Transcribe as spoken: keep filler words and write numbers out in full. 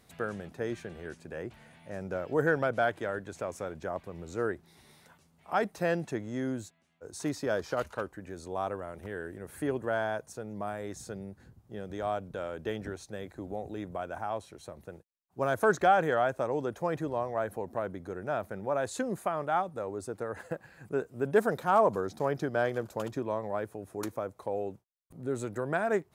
experimentation here today. And uh, we're here in my backyard just outside of Joplin, Missouri. I tend to use C C I shot cartridges a lot around here. You know, field rats and mice and, you know, the odd uh, dangerous snake who won't leave by the house or something. When I first got here, I thought, oh, the twenty-two long rifle would probably be good enough. And what I soon found out, though, was that there are the, the different calibers, twenty-two Magnum, twenty-two long rifle, forty-five Colt, there's a dramatic